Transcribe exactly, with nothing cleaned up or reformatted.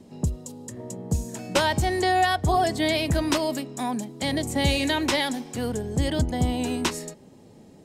Bartender, I pour a drink, a movie on to entertain. I'm down to do the little things.